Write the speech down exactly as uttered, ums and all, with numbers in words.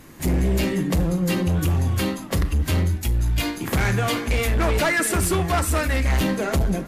If I don't end, no, can you say Super Sonic?